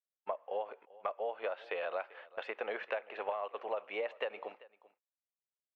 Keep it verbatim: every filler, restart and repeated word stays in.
mä, oh, mä ohjaa siellä. Ja sitten yhtäkkiä se vaan alkoi tulla viestejä niin kuin